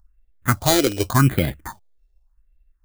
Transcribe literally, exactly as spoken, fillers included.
a part of the contract.